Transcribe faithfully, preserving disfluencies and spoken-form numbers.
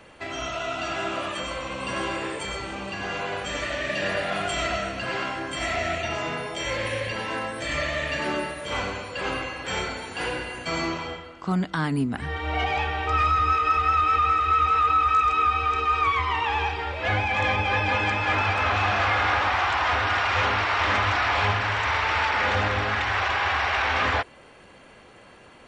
Con anima.